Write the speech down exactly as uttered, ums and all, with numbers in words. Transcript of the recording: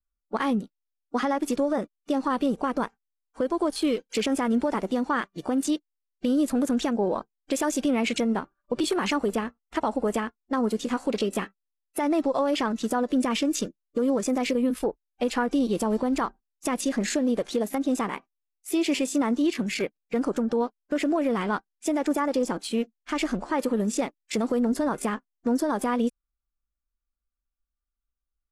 我爱你。我还来不及多问，电话便已挂断。回拨过去，只剩下您拨打的电话已关机。林毅从不曾骗过我，这消息定然是真的。我必须马上回家，他保护国家，那我就替他护着这家。在内部 O A 上提交了病假申请，由于我现在是个孕妇 ，H R D 也较为关照，假期很顺利的批了三天下来。C 市是西南第一城市，人口众多，若是末日来了，现在住家的这个小区，它是很快就会沦陷，只能回农村老家。农村老家离